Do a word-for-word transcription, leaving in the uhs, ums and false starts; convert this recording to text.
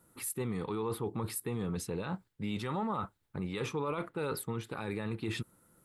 istemiyor. O yola sokmak istemiyor mesela. Diyeceğim ama hani yaş olarak da sonuçta ergenlik yaşında